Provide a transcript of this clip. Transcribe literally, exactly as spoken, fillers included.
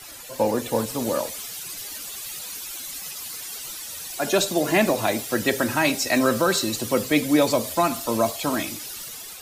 forward towards the world. Adjustable handle height for different heights and reverses to put big wheels up front for rough terrain.